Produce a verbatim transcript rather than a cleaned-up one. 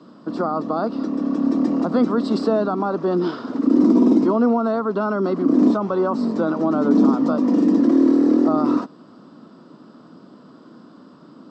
The trials bike. I think Richie said I might have been the only one that ever done, or maybe somebody else has done it one other time, but uh,